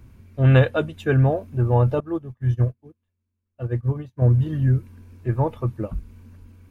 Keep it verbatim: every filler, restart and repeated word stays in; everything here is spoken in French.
On est habituellement devant un tableau d'occlusion haute avec vomissement bilieux et ventre plat.